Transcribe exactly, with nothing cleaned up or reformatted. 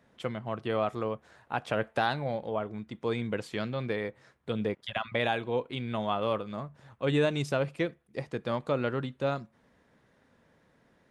Mucho mejor llevarlo a Shark Tank o, o algún tipo de inversión donde, donde quieran ver algo innovador, ¿no? Oye, Dani, ¿sabes qué? Este, tengo que hablar ahorita